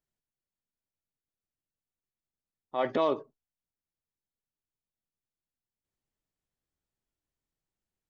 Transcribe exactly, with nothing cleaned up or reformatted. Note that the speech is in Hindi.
Hot dog.